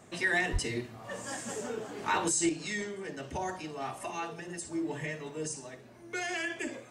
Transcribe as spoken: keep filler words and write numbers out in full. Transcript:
Your attitude. I will see you in the parking lot five minutes. We will handle this like men.